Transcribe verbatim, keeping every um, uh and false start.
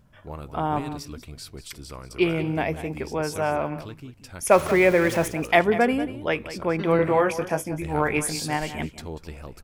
One of the um, weirdest looking Switch designs in, I think it was um, South Korea, they were testing everybody, like going door to door, so testing people who were asymptomatic and